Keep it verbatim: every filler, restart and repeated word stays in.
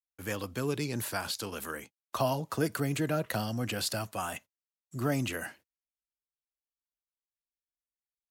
Availability and fast delivery. Call, click Grainger dot com, or just stop by. Grainger.